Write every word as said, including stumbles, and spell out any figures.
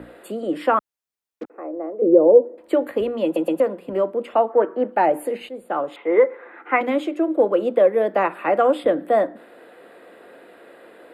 及以上海南旅游就可以免证停留不超过一百四十小时。海南是中国唯一的热带海岛省份。